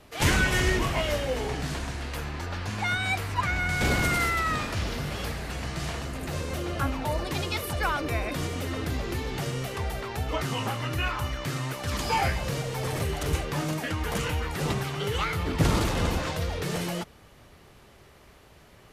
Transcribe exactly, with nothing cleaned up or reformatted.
I'm only gonna get stronger. What will happen now? Fight!